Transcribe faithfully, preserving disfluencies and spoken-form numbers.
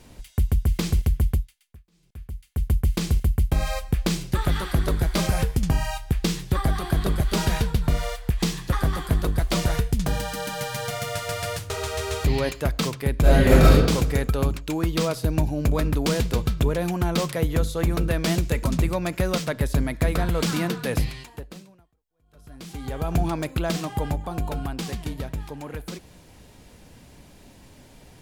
Tú estás coqueta, yo estoy coqueto. Tú y yo hacemos un buen dueto. Tú eres una loca y yo soy un demente. Contigo me quedo hasta que se me caigan los dientes. Te tengo una propuesta sencilla. Vamos a mezclarnos como pan con mantequilla, como refri.